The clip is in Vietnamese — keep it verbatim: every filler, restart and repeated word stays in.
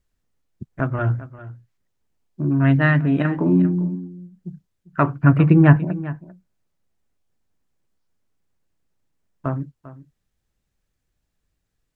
Dạ vâng. Ngoài ra thì em cũng học học thi tiếng Nhật. Vâng.